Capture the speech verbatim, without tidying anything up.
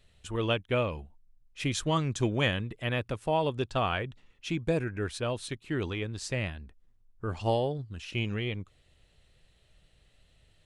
were let go. She swung to wind, and at the fall of the tide, she bedded herself securely in the sand. Her hull, machinery, and